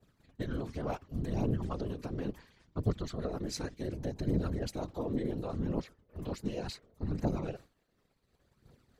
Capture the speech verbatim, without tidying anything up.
En lo que va de año, cuando yo también he puesto sobre la mesa que el detenido había estado conviviendo al menos dos días con el cadáver.